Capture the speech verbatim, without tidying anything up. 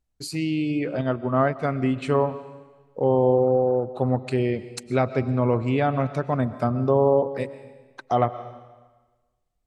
Si en alguna vez te han dicho o como que la tecnología no está conectando eh, a las